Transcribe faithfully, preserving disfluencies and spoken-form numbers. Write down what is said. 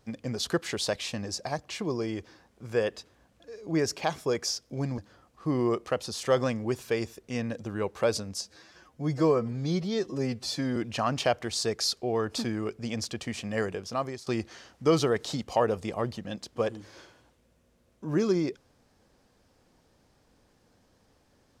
in, in the scripture section is actually that we as Catholics, when who perhaps is struggling with faith in the real presence, we go immediately to John chapter six or to the institution narratives. And obviously, those are a key part of the argument, but mm. really,